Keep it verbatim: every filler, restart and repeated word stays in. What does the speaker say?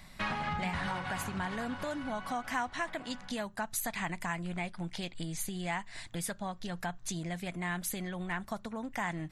และเฮาก็สิมาเริ่มต้นหัวข้อข่าวภาคดําอิฐเกี่ยวกับสถานการณ์อยู่ในของเขตเอเชียโดยเฉพาะเกี่ยวกับจีนและเวียดนามเซ็นลงนามข้อตกลงกัน